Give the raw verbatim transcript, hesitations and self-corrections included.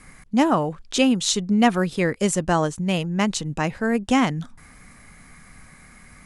No, James should never hear Isabella's name mentioned by her again.